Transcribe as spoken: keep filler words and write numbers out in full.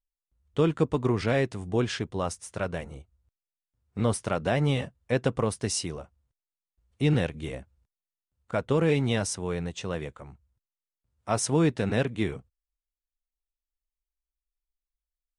только погружает в больший пласт страданий. Но страдание – это просто сила, энергия, которая не освоена человеком. Освоит энергию